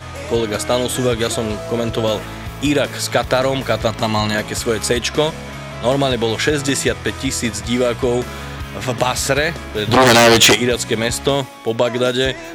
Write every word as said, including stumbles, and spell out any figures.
kolega Stano Suvák, ja som komentoval Irak s Katarom, Katar tam mal nejaké svoje C-čko. Normálne bolo šesťdesiatpäť tisíc divákov v Basre, to je druhé najväčšie iracké mesto po Bagdade.